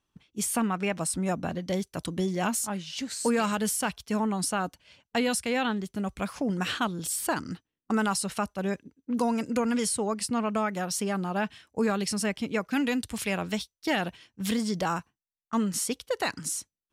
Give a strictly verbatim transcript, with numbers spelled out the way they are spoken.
i samma veva som jag började dejta Tobias. Ja, just det. Och jag hade sagt till honom så att jag ska göra en liten operation med halsen. Men alltså fattar du, gången, då när vi sågs några dagar senare och jag liksom så jag, jag kunde inte på flera veckor vrida ansiktet ens.